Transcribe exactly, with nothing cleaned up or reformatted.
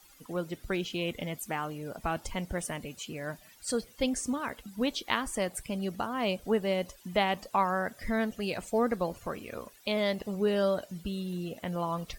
will depreciate in its value about ten percent each year. So think smart. Which assets can you buy with it that are currently affordable for you and will be in long